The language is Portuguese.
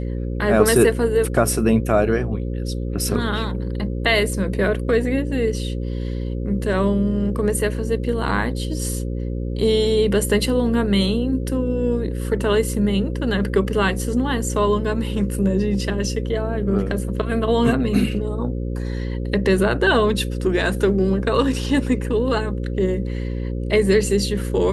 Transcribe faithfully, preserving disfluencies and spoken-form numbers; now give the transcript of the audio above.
Aí eu É, comecei você a fazer. ficar sedentário é ruim mesmo pra saúde. Não, é péssimo, é a pior coisa que existe. Então, comecei a fazer pilates e bastante alongamento, fortalecimento, né? Porque o pilates não é só alongamento, né? A gente acha que, ah, vou ficar só fazendo alongamento. Não. É pesadão, tipo, tu gasta alguma caloria naquilo lá, porque é exercício de